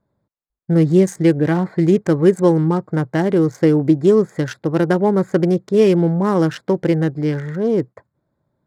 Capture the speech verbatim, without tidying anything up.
Но если граф Лито вызвал маг-нотариуса и убедился, что в родовом особняке ему мало что принадлежит...